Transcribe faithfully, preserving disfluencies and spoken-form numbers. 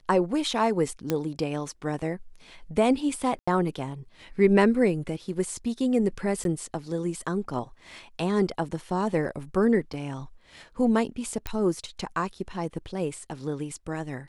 I wish I was Lily Dale's brother." Then he sat down again, remembering that he was speaking in the presence of Lily's uncle and of the father of Bernard Dale, who might be supposed to occupy the place of Lily's brother.